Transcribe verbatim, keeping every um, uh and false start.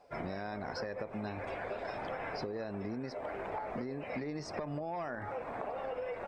Ayan, nakaset up na. So yan, linis, linis pa more.